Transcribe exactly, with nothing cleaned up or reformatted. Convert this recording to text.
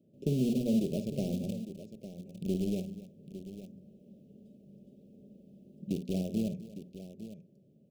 พรุ่งนี้เป็นวันหยุดราชการนะหยุดราชการดูหรือยังดูหรือยังหยุดยาวด้วยหยุดยาวด้วย